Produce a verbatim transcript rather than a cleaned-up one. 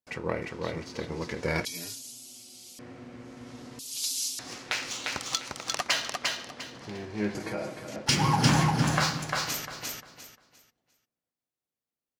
to right to right. Let's take a look at that. And here's the cut. cut.